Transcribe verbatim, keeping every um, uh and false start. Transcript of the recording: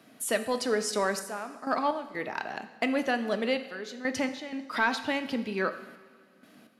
Simple to restore some or all of your data. And with unlimited version retention, CrashPlan can be your